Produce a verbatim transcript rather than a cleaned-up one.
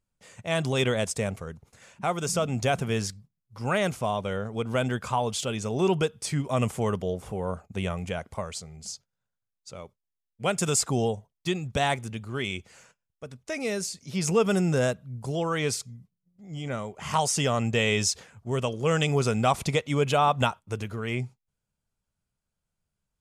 and later at Stanford. However, the sudden death of his grandfather would render college studies a little bit too unaffordable for the young Jack Parsons. So, went to the school, didn't bag the degree, but the thing is, he's living in that glorious, you know, halcyon days where the learning was enough to get you a job, not the degree.